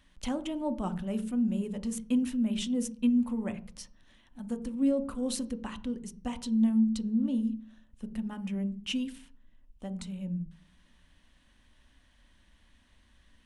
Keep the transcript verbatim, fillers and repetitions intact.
Tell General Barclay from me that his information is incorrect, and that the real cause of the battle is better known to me, the Commander-in-Chief, than to him.